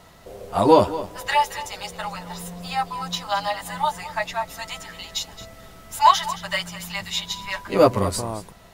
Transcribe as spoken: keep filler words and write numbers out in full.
Алло. Здравствуйте, мистер Уинтерс. Я получила анализы Розы и хочу обсудить их лично. Сможете подойти в следующий четверг? Не вопрос.